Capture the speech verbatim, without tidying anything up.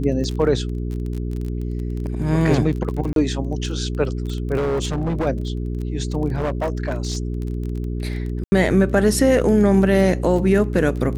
Bien, es por eso. Porque mm. es muy profundo y son muchos expertos, pero son muy buenos. Houston We Have a Podcast. Me, me parece un nombre obvio pero apro-